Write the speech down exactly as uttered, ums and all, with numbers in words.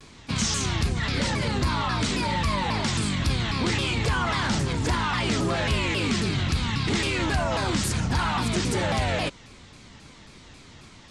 Heroes of the day.